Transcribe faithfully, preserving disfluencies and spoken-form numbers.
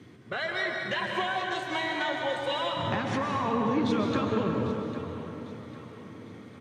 Baby, that's right, this man knows what's up. After all, these are a couple of